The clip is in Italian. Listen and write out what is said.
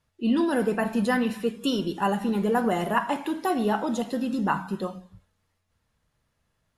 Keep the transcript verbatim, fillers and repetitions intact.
Il numero dei partigiani effettivi alla fine della guerra è tuttavia oggetto di dibattito.